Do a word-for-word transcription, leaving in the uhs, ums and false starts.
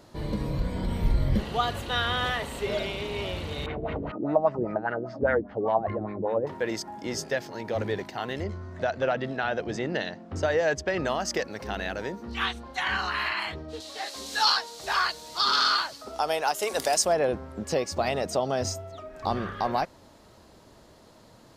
What's my say? Lovely man, it was very polite young boy. But he's, he's definitely got a bit of cunt in him that, that I didn't know that was in there. So yeah, it's been nice getting the cunt out of him. Just do it! It's not that hard! I mean, I think the best way to, to explain it, it's almost, I'm, I'm like